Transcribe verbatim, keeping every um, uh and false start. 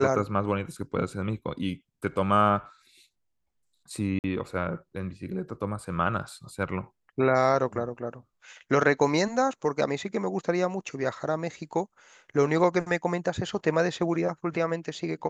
rutas más bonitas que puedes hacer en México. Y te toma, sí, o sea, en bicicleta toma semanas hacerlo. Claro, claro, claro. ¿Lo recomiendas? Porque a mí sí que me gustaría mucho viajar a México. Lo único que me comentas eso, tema de seguridad, últimamente sigue